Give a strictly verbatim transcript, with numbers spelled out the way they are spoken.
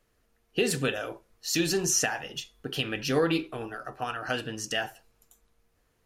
His widow, Susan Savage, became majority owner upon her husband's death.